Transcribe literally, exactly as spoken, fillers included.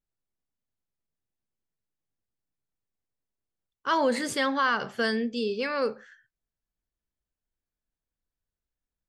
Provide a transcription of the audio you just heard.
啊，我是先画粉底，因为